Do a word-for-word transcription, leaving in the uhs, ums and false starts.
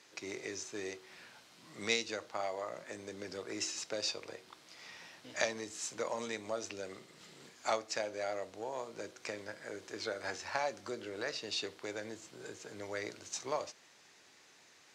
is the major power in the Middle East especially. Mm-hmm. And it's the only Muslim outside the Arab world that, can, that Israel has had good relationship with, and it's, it's in a way it's lost.